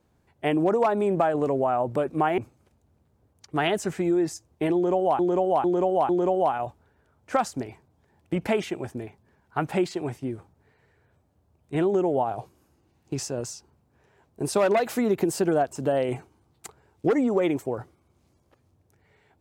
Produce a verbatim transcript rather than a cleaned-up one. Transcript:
And what do I mean by a little while? But my, my answer for you is in a little while, a little while, a little while, a little while. Trust me. Be patient with me. I'm patient with you. In a little while, he says. And so I'd like for you to consider that today. What are you waiting for?